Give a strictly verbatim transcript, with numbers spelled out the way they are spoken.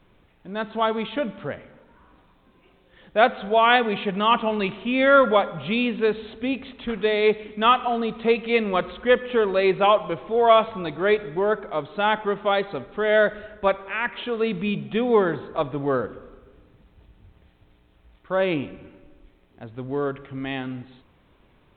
And that's why we should pray. That's why we should not only hear what Jesus speaks today, not only take in what Scripture lays out before us in the great work of sacrifice, of prayer, but actually be doers of the Word. Praying as the Word commands